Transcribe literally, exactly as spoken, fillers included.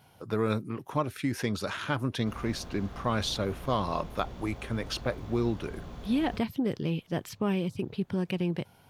there are quite a few things that haven't increased in price so far that we can expect will do. Yeah, definitely. That's why I think people are getting a bit